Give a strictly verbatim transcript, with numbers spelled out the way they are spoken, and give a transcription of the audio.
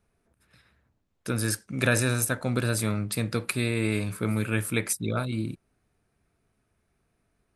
Entonces, gracias a esta conversación, siento que fue muy reflexiva y